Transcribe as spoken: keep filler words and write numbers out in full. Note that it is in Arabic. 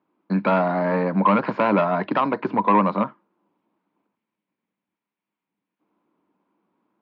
انت مكوناتها سهله، اكيد عندك كيس مكرونه صح؟